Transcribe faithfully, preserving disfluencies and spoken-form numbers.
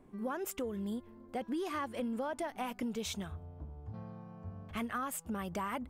once told me that we have inverter air conditioner and asked my dad